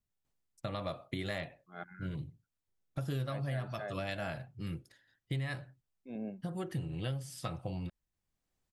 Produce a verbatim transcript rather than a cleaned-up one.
สำหรับแบบปีแรกอ่าอืมก็คือต้อใช่ใช่งพยายามปรับใช่ตัวให้ได้อืมทีเนี้ยอืมถ้าพูดถึงเรื่องสังคม